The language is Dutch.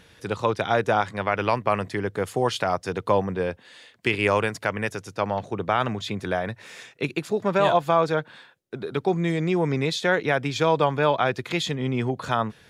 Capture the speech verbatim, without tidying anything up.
De grote uitdagingen waar de landbouw natuurlijk uh, voor staat de komende periode. En het kabinet dat het allemaal in goede banen moet zien te leiden. Ik, ik vroeg me wel ja. af, Wouter, er komt nu een nieuwe minister. Ja, die zal dan wel uit de ChristenUnie-hoek gaan.